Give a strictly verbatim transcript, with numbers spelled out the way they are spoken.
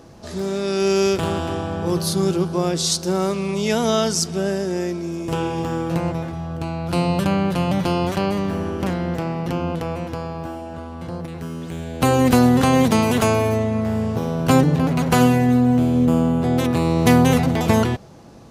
Otur baştan yaz beni,